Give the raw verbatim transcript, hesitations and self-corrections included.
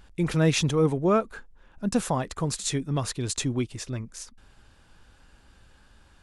inclination to overwork and to fight constitute the muscular's two weakest links.